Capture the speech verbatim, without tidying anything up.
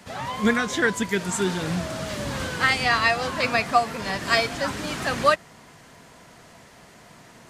We're not sure it's a good decision. Uh, yeah, I will take my coconut. I just need some wood.